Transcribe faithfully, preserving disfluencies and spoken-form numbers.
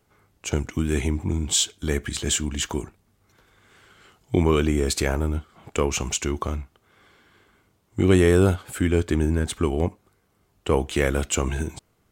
tømt ud af himlens lapis lazuli skål. Umådelige er stjernerne, dog som støvgran. Myriader fylder det midnatsblå rum, dog gjalder tomheden.